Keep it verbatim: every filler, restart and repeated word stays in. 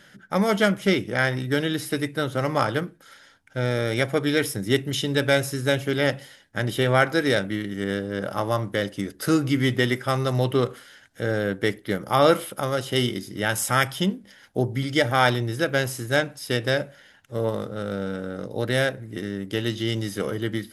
Ama hocam şey yani gönül istedikten sonra malum e, yapabilirsiniz. Yetmişinde ben sizden şöyle hani şey vardır ya bir e, avam belki tığ gibi delikanlı modu e, bekliyorum. Ağır ama şey yani sakin o bilgi halinizle ben sizden şeyde o e, oraya e, geleceğinizi öyle bir